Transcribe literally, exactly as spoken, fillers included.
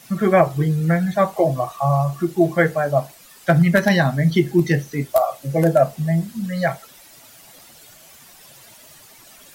ก็คือแบบวินแม่งชอบโกงราคาคือกูเคยไปแบบแต่นี่ไปสยามแม่งคิดกูเจ็ดสิบอ่ะกูก็เลยแบบไม่ไม่อยาก